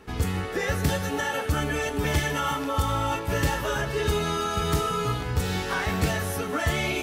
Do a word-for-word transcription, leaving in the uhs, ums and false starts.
There's nothing that a hundred men or more could ever do. I bless the rain.